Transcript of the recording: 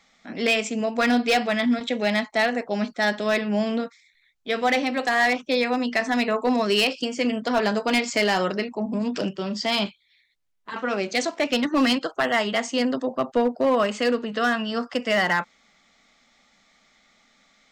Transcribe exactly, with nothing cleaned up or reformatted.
Le decimos buenos días, buenas noches, buenas tardes, cómo está todo el mundo. Yo, por ejemplo, cada vez que llego a mi casa me quedo como diez, quince minutos hablando con el celador del conjunto, entonces aprovecha esos pequeños momentos para ir haciendo poco a poco ese grupito de amigos que te dará.